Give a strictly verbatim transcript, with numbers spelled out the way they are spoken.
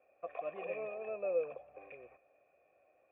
ตัวที่หนึ่ง